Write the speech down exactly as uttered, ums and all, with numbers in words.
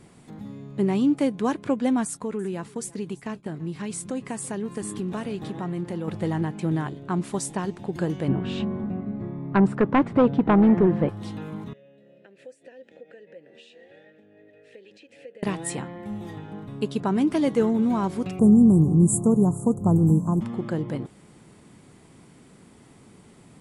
Înainte, doar problema scorului a fost ridicată. Mihai Stoica salută schimbarea echipamentelor de la Național. Am fost alb cu gălbenuș. Am scăpat de echipamentul vechi. Am fost alb cu gălbenuș. Felicit Federația. Echipamentele de ou nu a avut pe nimeni în istoria fotbalului alb cu gălben.